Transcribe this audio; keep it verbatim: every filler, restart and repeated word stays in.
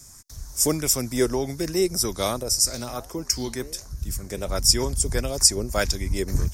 Funde von Biologen belegen sogar, dass es eine Art Kultur gibt, die von Generation zu Generation weitergegeben wird.